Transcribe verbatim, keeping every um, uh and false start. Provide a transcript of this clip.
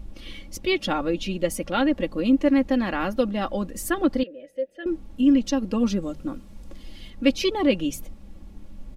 spriječavajući ih da se klade preko interneta na razdoblja od samo tri mjeseca ili čak doživotno. Većina registri